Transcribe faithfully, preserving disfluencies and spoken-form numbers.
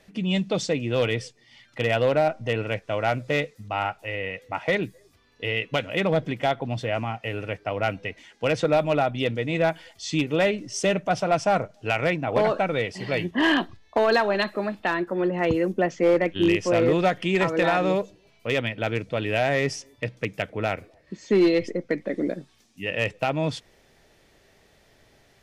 quinientos seguidores, creadora del restaurante ba, eh, Bajel. Eh, bueno, ella nos va a explicar cómo se llama el restaurante. Por eso le damos la bienvenida, Shirley Serpa Salazar, la reina. Buenas oh. tardes, Shirley. Hola, buenas, ¿cómo están? ¿Cómo les ha ido? Un placer aquí. Les saluda aquí de este lado. Óyame, la virtualidad es espectacular. Sí, es espectacular. Estamos